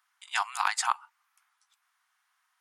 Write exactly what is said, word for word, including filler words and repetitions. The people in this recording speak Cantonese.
飲奶茶。